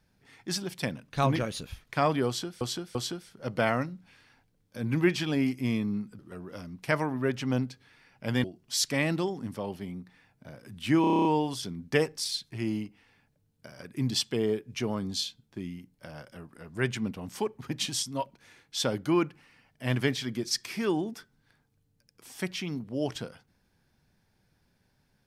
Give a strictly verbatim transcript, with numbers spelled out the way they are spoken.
is a lieutenant. Carl Joseph. Carl Joseph, Joseph, Joseph, a baron, and originally in a um, cavalry regiment, and then scandal involving uh, duels and debts. He, uh, in despair, joins the uh, a, a regiment on foot, which is not so good, and eventually gets killed fetching water